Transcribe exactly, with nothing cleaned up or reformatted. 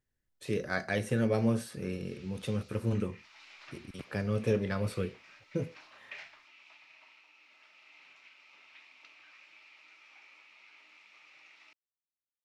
Sí, a- ahí sí nos vamos eh, mucho más profundo y, y acá no terminamos hoy.